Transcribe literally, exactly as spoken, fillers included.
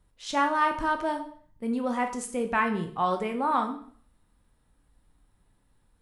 Shall I, Papa? Then you will have to stay by me all day long.